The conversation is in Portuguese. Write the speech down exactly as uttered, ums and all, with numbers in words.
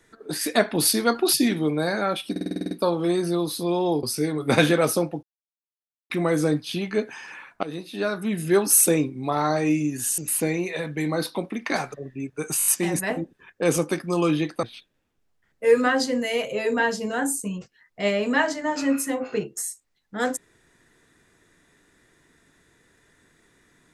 Se é possível, é possível, né? Acho que talvez eu sou, sei, da geração um pouquinho mais antiga, a gente já viveu sem, mas sem é bem mais complicado a vida, sem É verdade. essa tecnologia que tá. Eu imaginei, eu imagino assim. É, imagina a gente sem o Pix. Antes